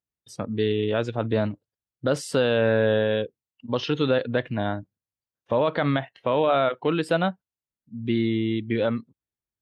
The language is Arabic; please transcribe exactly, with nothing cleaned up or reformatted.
بس- بيعزف على البيانو. بس آه، بشرته دا- داكنة يعني. فهو كان محت فهو كل سنة بي... بيبقى